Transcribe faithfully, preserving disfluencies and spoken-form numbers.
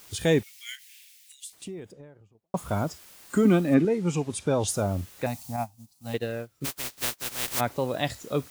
schepen. Als de cheert ergens op afgaat, kunnen er levens op het spel staan. Kijk, ja, in het verleden genoeg meegemaakt dat we echt ook